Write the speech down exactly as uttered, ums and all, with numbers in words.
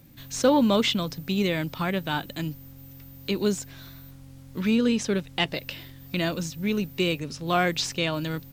so emotional to be there and part of that, and it was really sort of epic. You know, it was really big, it was large scale, and there were